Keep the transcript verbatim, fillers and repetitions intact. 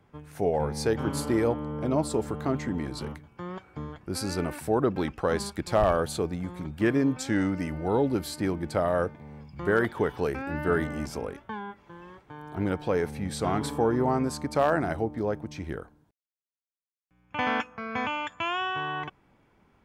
for sacred steel and also for country music. This is an affordably priced guitar so that you can get into the world of steel guitar very quickly and very easily. I'm going to play a few songs for you on this guitar, and I hope you like what you hear.